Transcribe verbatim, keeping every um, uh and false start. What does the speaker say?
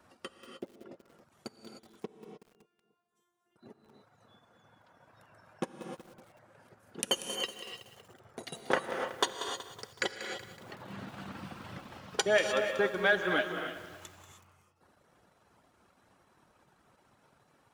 Okay, let's take a measurement.